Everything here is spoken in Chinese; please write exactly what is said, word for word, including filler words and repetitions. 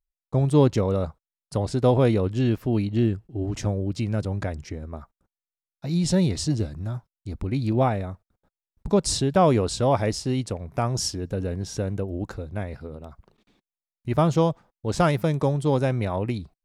工作久了总是都会有日复一日无穷无尽那种感觉嘛。啊，医生也是人啊，也不例外啊。不过迟到有时候还是一种当时的人生的无可奈何啦。比方说我上一份工作在苗栗，